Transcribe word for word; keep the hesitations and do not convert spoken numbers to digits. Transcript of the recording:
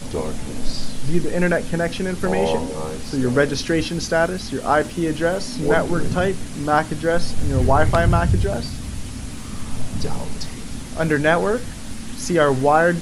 Darkness. View the internet connection information. Oh, nice. So your registration status, your I P address, One network minute. type, M A C address, and your Wi-Fi M A C address. Doubt. Under network, see our wired